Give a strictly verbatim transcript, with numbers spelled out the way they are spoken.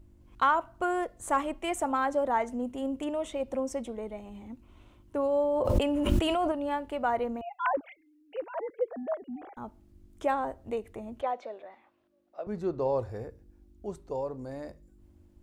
आप साहित्य, समाज और राजनीति इन तीनों क्षेत्रों से जुड़े रहे हैं, तो इन तीनों दुनिया के बारे में आज के भारत के संदर्भ में आप क्या देखते हैं, क्या चल रहा है? अभी जो दौर है उस दौर में